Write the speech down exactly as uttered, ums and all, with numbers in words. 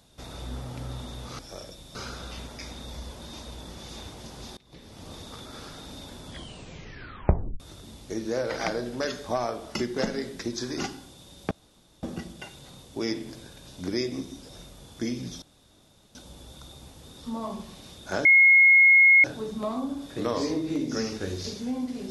Is there arrangement for preparing khichdi with green peas? Mung. Huh? With mung? No. Green peas. Green peas. Green peas.